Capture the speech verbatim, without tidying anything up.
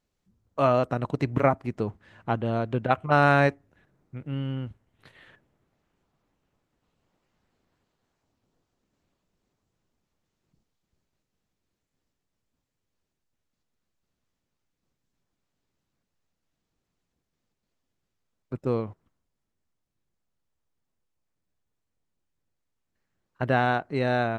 eh, tanda kutip berat gitu. Ada The Dark Knight. Mm-mm. Betul. Ada ya.